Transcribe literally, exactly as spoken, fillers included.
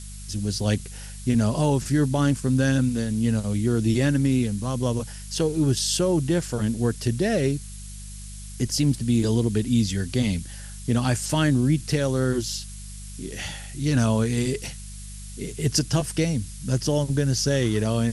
It was like, you know, oh, if you're buying from them, then, you know, you're the enemy and blah, blah, blah. So it was so different, where today it seems to be a little bit easier game. You know, I find retailers, you know, it, it's a tough game. That's all I'm going to say, you know, and